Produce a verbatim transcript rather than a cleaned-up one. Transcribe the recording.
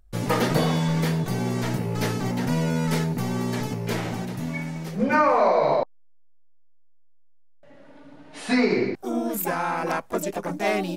No! Sì! Usa l'apposito con Penny.